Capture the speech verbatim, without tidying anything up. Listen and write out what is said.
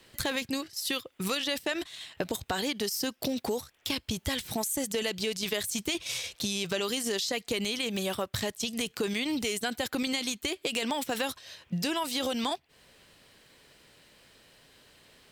Être avec nous sur Vosges F M pour parler de ce concours Capitale française de la biodiversité qui valorise chaque année les meilleures pratiques des communes, des intercommunalités, également en faveur de l'environnement.